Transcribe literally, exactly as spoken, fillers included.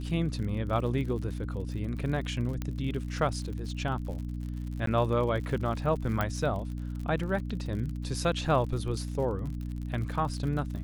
came to me about a legal difficulty in connection with the deed of trust of his chapel, and although I could not help him myself, I directed him to such help as was thorough and cost him nothing.